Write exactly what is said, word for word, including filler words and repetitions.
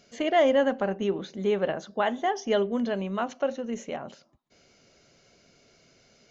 La cera era de perdius, llebres, guatlles i alguns animals perjudicials.